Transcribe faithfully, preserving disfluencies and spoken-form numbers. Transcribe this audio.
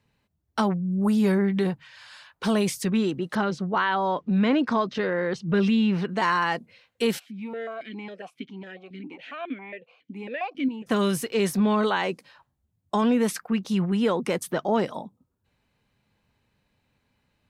a weird place to be, because while many cultures believe that if you're a nail that's sticking out, you're going to get hammered, the American ethos is more like only the squeaky wheel gets the oil.